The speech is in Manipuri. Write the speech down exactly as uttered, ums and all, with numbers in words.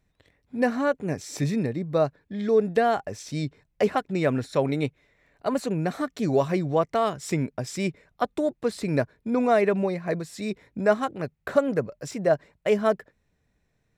ꯅꯍꯥꯛꯅ ꯁꯤꯖꯤꯟꯅꯔꯤꯕ ꯂꯣꯟꯗꯥ ꯑꯁꯤ ꯑꯩꯍꯥꯛꯅ ꯌꯥꯝꯅ ꯁꯥꯎꯅꯤꯡꯉꯤ ꯑꯃꯁꯨꯡ ꯅꯍꯥꯛꯀꯤ ꯋꯥꯍꯩ-ꯋꯥꯇꯥꯁꯤꯡ ꯑꯁꯤ ꯑꯇꯣꯞꯄꯁꯤꯡꯅ ꯅꯨꯡꯉꯥꯏꯔꯝꯃꯣꯏ ꯍꯥꯏꯕꯁꯤ ꯅꯍꯥꯛꯅ ꯈꯪꯗꯕ ꯑꯁꯤꯗ ꯑꯩꯍꯥꯛ